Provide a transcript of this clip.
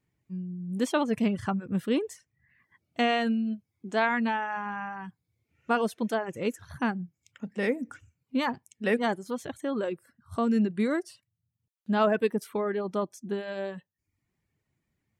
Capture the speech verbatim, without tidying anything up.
Dus daar was ik heen gegaan met mijn vriend. En daarna waren we spontaan uit eten gegaan. Wat leuk. Ja, leuk. Ja, dat was echt heel leuk. Gewoon in de buurt. Nou heb ik het voordeel dat de